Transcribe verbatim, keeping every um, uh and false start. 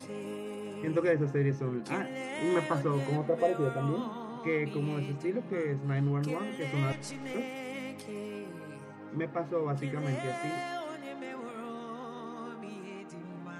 Siento que esas series son... Ah, me pasó como te ha parecido también, que como ese estilo que es nueve uno uno, que es una... Me pasó básicamente así.